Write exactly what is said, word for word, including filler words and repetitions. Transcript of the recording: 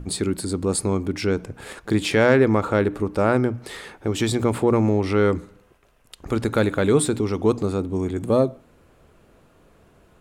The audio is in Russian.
финансируется из областного бюджета. Кричали, махали прутами. Участникам форума уже протыкали колеса, это уже год назад было или два.